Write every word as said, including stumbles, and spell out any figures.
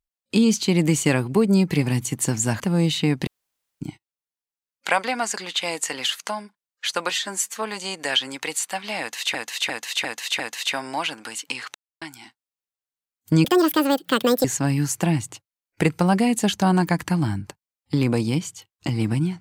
и из череды серых будней превратиться в захватывающее приключение. Проблема заключается лишь в том, что большинство людей даже не представляют, в чем, в чем, в чем, в чем, в чем может быть их призвание. Никто не рассказывает, как найти свою страсть. Предполагается, что она как талант. Либо есть, либо нет.